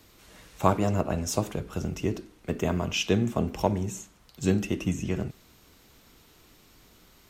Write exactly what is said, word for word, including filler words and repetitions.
Fabian hat eine Software präsentiert, mit der man Stimmen von Promis synthetisieren.